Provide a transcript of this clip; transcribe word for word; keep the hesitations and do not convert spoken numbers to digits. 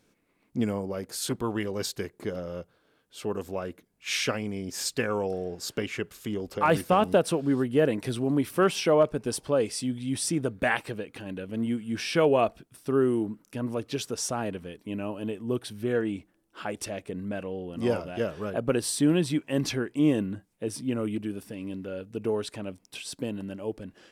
you know, like super realistic, uh, sort of like shiny, sterile spaceship feel to everything. I thought that's what we were getting, because when we first show up at this place, you you see the back of it kind of, and you you show up through kind of like just the side of it, you know, and it looks very high tech and metal and yeah, all that. Yeah, right. But as soon as you enter in, as you know, you do the thing and the the doors kind of spin and then open,